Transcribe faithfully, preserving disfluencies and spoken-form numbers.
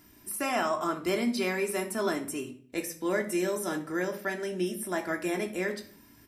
Sale on Ben and Jerry's and Talenti. Explore deals on grill-friendly meats like organic air...